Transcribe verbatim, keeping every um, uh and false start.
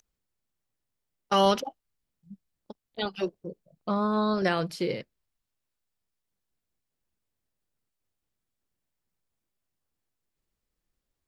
哦，这样就可以了哦，了解。